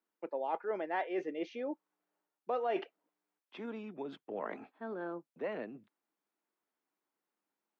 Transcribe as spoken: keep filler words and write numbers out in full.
with the locker room, and that is an issue. But, like... Judy was boring. Hello. Then...